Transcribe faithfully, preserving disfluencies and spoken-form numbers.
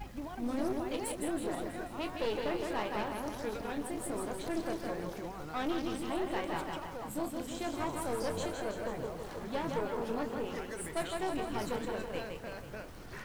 म्हणून एक्सक्लुजन हे पेटंट कायदा स्रोतांचे संरक्षण करतो आणि डिझाईन कायदा जो दृश्य भाग संरक्षित करतो या दोघांमध्ये स्पष्ट विभाजन करते.